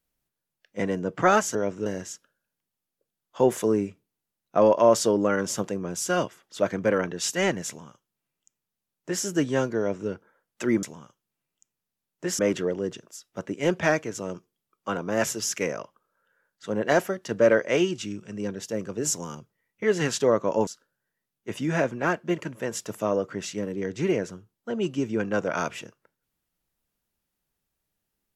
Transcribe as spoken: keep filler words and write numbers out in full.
And in the process of this, hopefully, I will also learn something myself so I can better understand Islam. This is the younger of the three Islam. This is major religions, but the impact is on, on a massive scale. So in an effort to better aid you in the understanding of Islam, here's a historical overview. If you have not been convinced to follow Christianity or Judaism, let me give you another option.